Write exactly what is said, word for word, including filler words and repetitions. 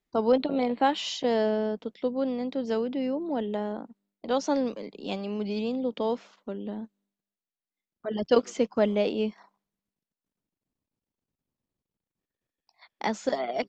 طب وانتوا ما ينفعش آه، تطلبوا ان انتوا تزودوا يوم، ولا انتوا اصلا يعني مديرين لطاف، ولا ولا توكسيك ولا ايه؟ اصل